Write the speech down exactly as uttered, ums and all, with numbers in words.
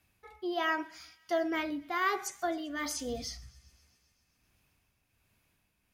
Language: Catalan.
i amb tonalitats olivàcies.